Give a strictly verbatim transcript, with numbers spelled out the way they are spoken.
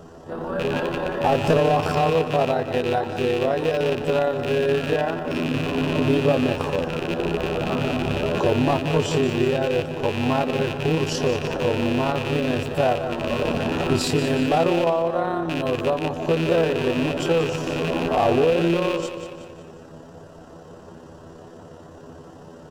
ha trabajado para que la que vaya detrás de ella viva mejor, con más posibilidades, con más recursos, con más bienestar. Y sin embargo ahora nos damos cuenta de que muchos abuelos